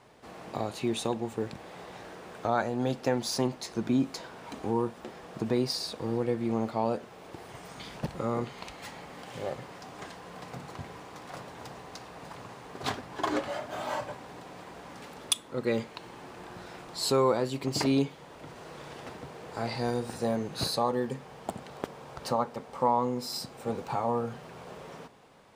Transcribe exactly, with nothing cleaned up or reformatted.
uh, to your subwoofer uh, and make them sync to the beat or the bass or whatever you want to call it. Um, yeah. Okay, so as you can see, I have them soldered to like the prongs for the power